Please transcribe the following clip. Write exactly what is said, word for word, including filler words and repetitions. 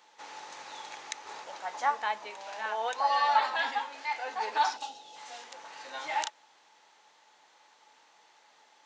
Kacang. Tajik pula. Oh, tajik.